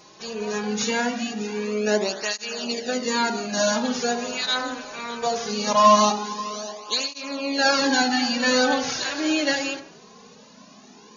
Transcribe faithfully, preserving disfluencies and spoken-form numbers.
أمشاج نبتليه فجعلناه سميعا بصيرا إنا هديناه السبيل